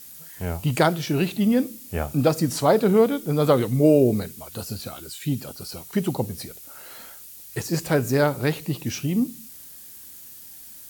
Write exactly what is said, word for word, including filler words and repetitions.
Ja. Gigantische Richtlinien. Ja. Und das ist die zweite Hürde. Und dann sage ich, Moment mal, das ist ja alles viel, das ist ja viel zu kompliziert. Es ist halt sehr rechtlich geschrieben.